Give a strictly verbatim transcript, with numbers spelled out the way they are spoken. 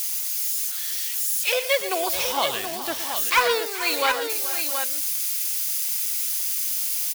In North Holland, only one